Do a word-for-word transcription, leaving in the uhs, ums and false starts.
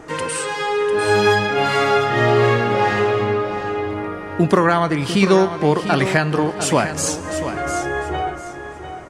Un programa dirigido por Alejandro Suárez.